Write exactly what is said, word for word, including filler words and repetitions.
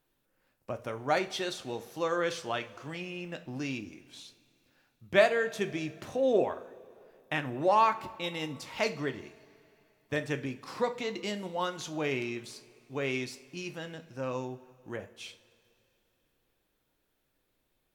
but the righteous will flourish like green leaves. Better to be poor and walk in integrity than to be crooked in one's ways, ways even though rich.